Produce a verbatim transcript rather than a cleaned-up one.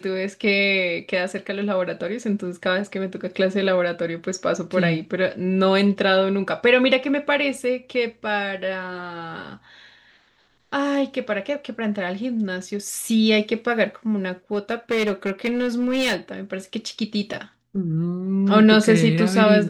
tú ves que queda cerca de los laboratorios, entonces cada vez que me toca clase de laboratorio, pues paso por ahí, Sí. pero no he entrado nunca. Pero mira que me parece que para... Ay, que para qué, que para entrar al gimnasio sí hay que pagar como una cuota, pero creo que no es muy alta, me parece que chiquitita. O Mm, no sé toca si ir tú a sabes